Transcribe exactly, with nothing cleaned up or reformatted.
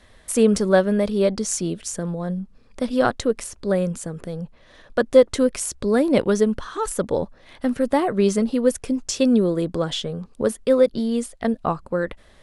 seemed to Levin that he had deceived someone, that he ought to explain something, but that to explain it was impossible, and for that reason he was continually blushing, was ill at ease and awkward.